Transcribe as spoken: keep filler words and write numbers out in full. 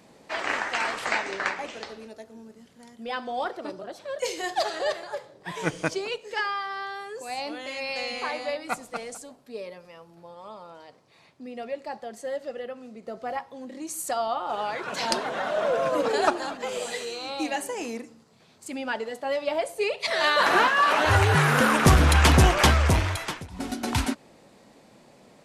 Ay, pero este vino está como medio raro. Mi amor, te voy a emborrachar. Chicas. Cuente. Ay, baby, si ustedes supieran, mi amor. Mi novio el catorce de febrero me invitó para un resort. ¿Y vas a ir? Si mi marido está de viaje, sí.